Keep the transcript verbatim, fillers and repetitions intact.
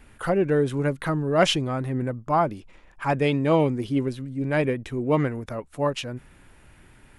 creditors would have come rushing on him in a body, had they known that he was united to a woman without fortune.